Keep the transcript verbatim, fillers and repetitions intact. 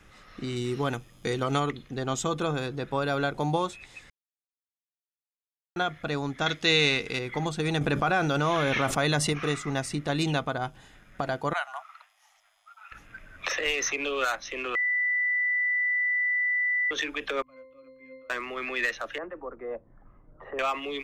y bueno, el honor de nosotros de, de poder hablar con vos. A preguntarte eh, cómo se vienen preparando, ¿no? Eh, Rafaela siempre es una cita linda para, para correr, ¿no? Sí, sin duda, sin duda. Un circuito que para todos los pilotos es muy, muy desafiante porque se va muy